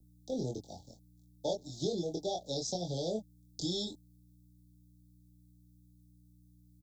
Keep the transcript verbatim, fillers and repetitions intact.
तो लड़का है, और ये लड़का ऐसा है कि